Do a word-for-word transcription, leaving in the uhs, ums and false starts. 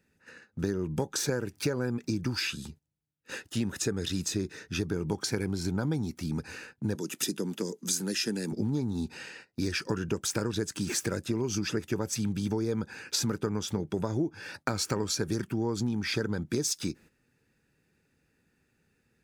Byl boxer tělem i duší. Tím chceme říci, že byl boxerem znamenitým, neboť při tomto vznešeném umění, jež od dob starořeckých ztratilo zušlechťovacím vývojem smrtonosnou povahu a stalo se virtuózním šermem pěsti,